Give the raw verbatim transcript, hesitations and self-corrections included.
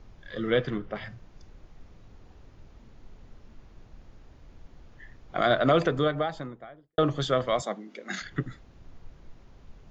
الولايات المتحدة. انا أنا قلت ادولك بقى عشان نتعادل كده ونخش بقى في اصعب من كده.